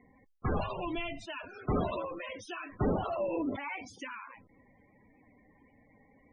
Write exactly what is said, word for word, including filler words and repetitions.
Boom, headshot! Boom, headshot! Boom, headshot!